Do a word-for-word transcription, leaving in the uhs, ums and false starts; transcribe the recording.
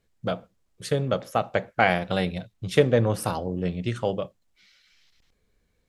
แบบเช่นแบบสัตว์แปลกๆอะไรอย่างเงี้ยอย่างเช่นไดโนเสาร์อะไรอย่างเงี้ยที่เขาแบบ